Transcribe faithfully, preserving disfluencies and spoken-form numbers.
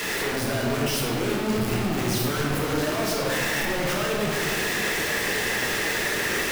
There's that which the wind is very important also. And trying to